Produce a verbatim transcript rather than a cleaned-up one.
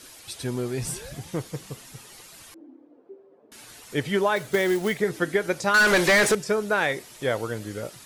There's two movies. If you like Baby, we can forget the time and dance until night. Yeah, we're gonna do that.